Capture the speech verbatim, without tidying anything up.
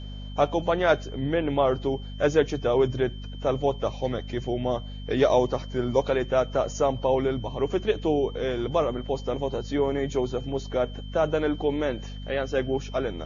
akkumpanjat minn martu eżerċitaw id-dritt tal-vot tagħhom hekk kif huma jaqgħu taħt il-lokalità ta' San Pawl il-Baħar. U fi triqtu l-barra mill-post tal-votazzjoni Joseph Muscat ta' dan il-kumment ejja nsegwu x'qalilna.